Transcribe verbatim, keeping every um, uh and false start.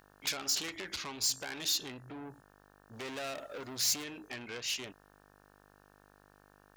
translated from Spanish into Belarusian and Russian.